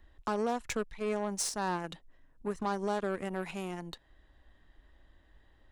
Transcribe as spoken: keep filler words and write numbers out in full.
I left her pale and sad, with my letter in her hand.